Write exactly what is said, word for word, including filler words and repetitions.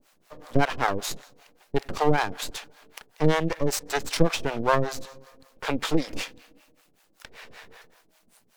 that house, it collapsed, and its destruction was complete.